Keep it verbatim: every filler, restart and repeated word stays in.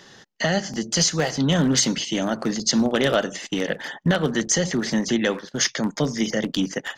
Ahat d taswiɛt-nni n usmekti akked tmuɣli ɣer deffir, neɣ d ta tewten tilawt tuckenṭeḍ di targit.